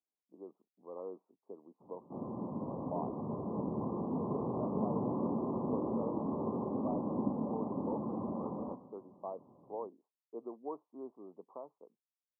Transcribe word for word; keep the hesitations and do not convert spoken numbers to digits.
because when I was a kid, we smoked a lot. thirty-five employees in the worst years of the Depression.